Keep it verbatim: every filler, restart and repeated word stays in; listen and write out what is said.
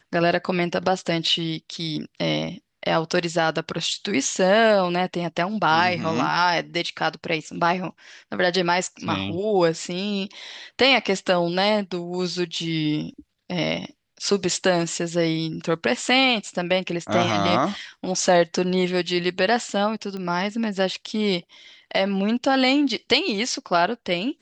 A galera comenta bastante que é, é autorizada a prostituição, né? Tem até um bairro Uhum, lá, é dedicado para isso. Um bairro, na verdade, é mais uma sim. rua, assim. Tem a questão, né, do uso de é, substâncias aí entorpecentes também, que eles têm ali Aham. um certo nível de liberação e tudo mais, mas acho que é muito além de. Tem isso, claro, tem.